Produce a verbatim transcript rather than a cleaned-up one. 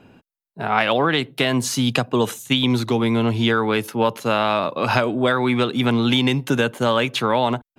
I already can see a couple of themes going on here with what, uh, how, where we will even lean into that uh, later on.